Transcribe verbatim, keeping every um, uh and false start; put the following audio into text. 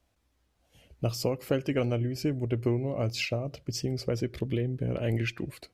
Nach sorgfältiger Analyse wurde Bruno als Schad- beziehungsweise Problembär eingestuft.